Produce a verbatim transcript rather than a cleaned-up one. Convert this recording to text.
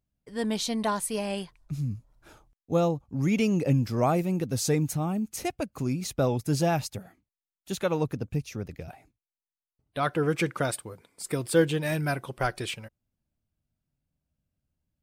the mission dossier? Well, reading and driving at the same time typically spells disaster. Just gotta look at the picture of the guy. Doctor Richard Crestwood, skilled surgeon and medical practitioner.